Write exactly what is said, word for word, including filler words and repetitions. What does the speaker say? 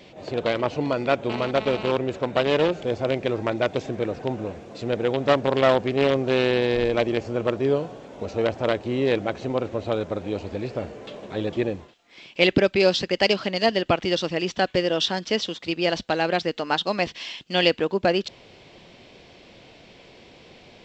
sino que además un mandato, un mandato de todos mis compañeros. Ustedes saben que los mandatos siempre los cumplo. Si me preguntan por la opinión de la dirección del partido, pues hoy va a estar aquí el máximo responsable del Partido Socialista. Ahí le tienen. El propio secretario general del Partido Socialista, Pedro Sánchez, suscribía las palabras de Tomás Gómez. No le preocupa, ha dicho.